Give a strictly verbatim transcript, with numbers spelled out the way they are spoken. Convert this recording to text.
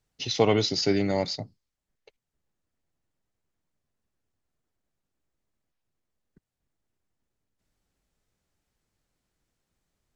Ki sorabilirsin istediğin ne varsa.